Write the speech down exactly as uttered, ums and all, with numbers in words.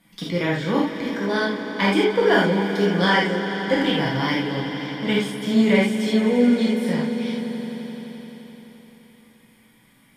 Пирожок пекла, один по головке гладил, да приговаривал: расти, расти, умница.